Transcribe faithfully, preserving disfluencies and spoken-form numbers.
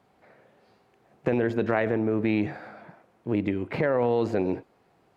Then there's the drive-in movie. We do carols and